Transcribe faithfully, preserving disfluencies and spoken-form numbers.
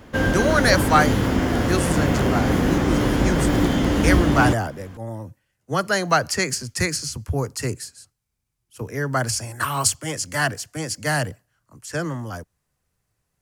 During that fight, this was in July. It was in Houston. Everybody out there going. One thing about Texas, Texas support Texas. So everybody saying, no, Spence got it, Spence got it. I'm telling them, like,